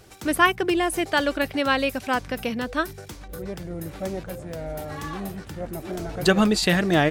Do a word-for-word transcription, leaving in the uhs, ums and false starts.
मसाई कबीला से ताल्लुक रखने वाले एक अफराद का कहना था, जब हम इस शहर में आए